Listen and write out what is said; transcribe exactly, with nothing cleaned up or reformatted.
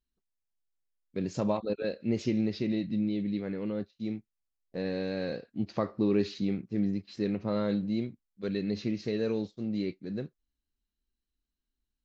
Böyle sabahları neşeli neşeli dinleyebileyim. Hani onu açayım. Ee, mutfakla uğraşayım. Temizlik işlerini falan halledeyim. Böyle neşeli şeyler olsun diye ekledim.